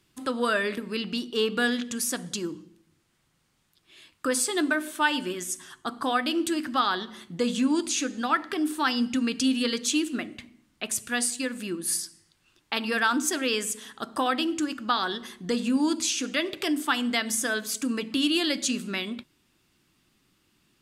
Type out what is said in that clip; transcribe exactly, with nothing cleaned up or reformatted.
the world will be able to subdue. Question number five is, according to Iqbal, the youth should not confine to material achievement. Express your views. And your answer is, according to Iqbal, the youth shouldn't confine themselves to material achievement.